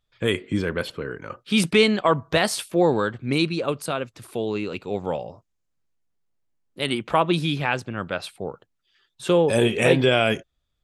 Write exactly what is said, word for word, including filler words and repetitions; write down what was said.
Hey, he's our best player right now. He's been our best forward, maybe outside of Toffoli, like overall. And he, probably he has been our best forward. So and, and like, uh,